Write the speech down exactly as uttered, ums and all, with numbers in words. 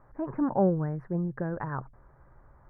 Take them always when you go out.